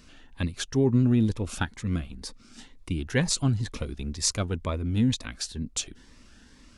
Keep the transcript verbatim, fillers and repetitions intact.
An extraordinary little fact remains: the address on his clothing discovered by the merest accident too.